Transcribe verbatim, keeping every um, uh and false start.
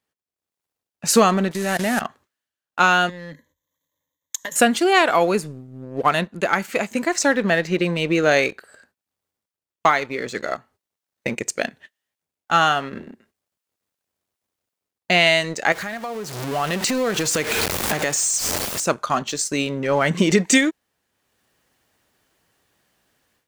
So I'm gonna do that now. Um, essentially, I'd always wanted the I f I think I've started meditating maybe, like, five years ago, I think it's been. Um and I kind of always wanted to or just, like, I guess, subconsciously know I needed to.